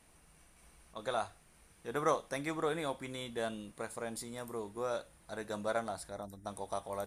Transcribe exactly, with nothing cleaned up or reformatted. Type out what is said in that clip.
Oke lah. Yaudah bro, thank you bro. Ini opini dan preferensinya bro. Gue ada gambaran lah sekarang tentang Coca-Cola